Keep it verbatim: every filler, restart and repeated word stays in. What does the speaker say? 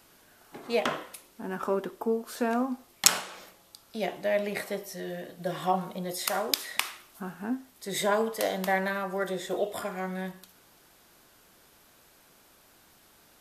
Ja. En een grote koelcel. Ja, daar ligt het, uh, de ham in het zout. Aha. Te zouten en daarna worden ze opgehangen